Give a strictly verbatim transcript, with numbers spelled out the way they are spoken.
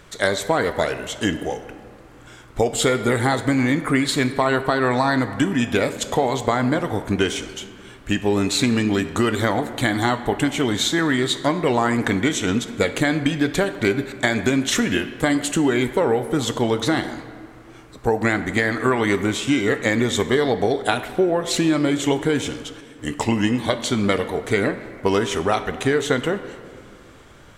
as firefighters, end quote. Pope said there has been an increase in firefighter line of duty deaths caused by medical conditions. People in seemingly good health can have potentially serious underlying conditions that can be detected and then treated thanks to a thorough physical exam. The program began earlier this year and is available at four C M H locations, including Hudson Medical Care, Volusia Rapid Care Center,